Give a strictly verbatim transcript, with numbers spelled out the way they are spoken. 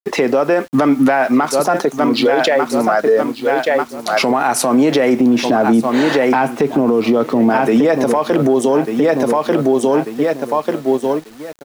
تعداد و, و مخصوصا تکنولوژی‌های جدید اومده. شما اسامی جدیدی میشنوید از تکنولوژی‌ها که اومده. یه اتفاق خیلی بزرگ، یه اتفاق خیلی بزرگ، یه اتفاق خیلی بزرگ